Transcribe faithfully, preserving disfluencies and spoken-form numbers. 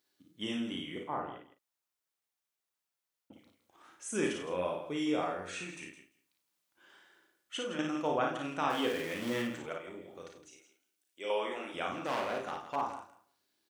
因利于二也。四者，威而失之。圣人能够完成大业的原因主要有五个途径，有用阳道来感化的，